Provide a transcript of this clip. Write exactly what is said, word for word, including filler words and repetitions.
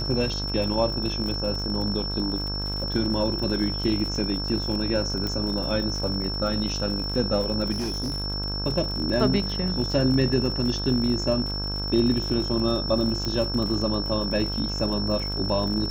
arkadaşlık yani. O arkadaşın mesela seni on dört yıllık, atıyorum Avrupa'da bir ülkeye gitse de iki yıl sonra gelse de sen ona aynı samimiyetle, aynı iştenlikle davranabiliyorsun. Fakat yani Tabii ki. sosyal medyada tanıştığım bir insan belli bir süre sonra bana mesaj atmadığı zaman tamam belki ilk zamanlar o bağımlılık